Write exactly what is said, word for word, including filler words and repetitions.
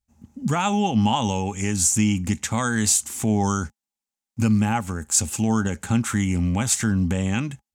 Raul Malo is the guitarist for the Mavericks, a Florida country and western band.